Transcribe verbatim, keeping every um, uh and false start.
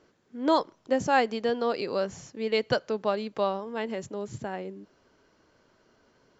nope that's why I didn't know it was related to volleyball mine has no sign